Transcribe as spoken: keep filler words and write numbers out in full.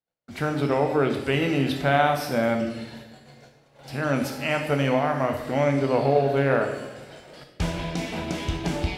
turns it over as Bainey's pass, and Terrence Anthony Larmuth going to the hole there.